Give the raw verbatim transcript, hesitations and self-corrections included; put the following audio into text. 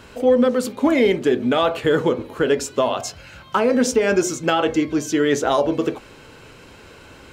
Core members of Queen did not care what critics thought. I understand this is not a deeply serious album, but the